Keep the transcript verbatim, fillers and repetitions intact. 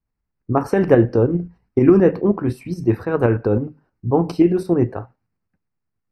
Marcel Dalton est l'honnête oncle suisse des frères Dalton, banquier de son état.